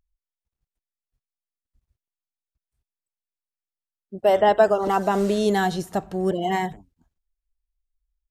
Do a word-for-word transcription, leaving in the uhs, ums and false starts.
Beh, dai, poi con una bambina ci sta pure, eh.